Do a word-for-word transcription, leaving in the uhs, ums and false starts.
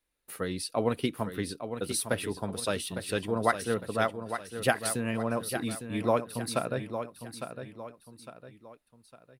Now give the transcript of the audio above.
Humphreys. I want to keep Humphreys I want to keep a special conversation. So do you want to wax lyrical about Jackson and anyone else that you, you liked on Saturday? You liked on Saturday? You liked on Saturday? You liked on Saturday?